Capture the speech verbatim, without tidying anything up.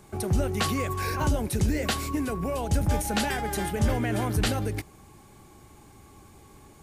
of love you give. I long to live in the world of good Samaritans, where no man harms another.